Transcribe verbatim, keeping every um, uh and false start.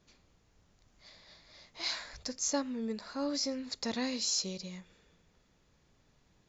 тот самый мюнхгаузен вторая серия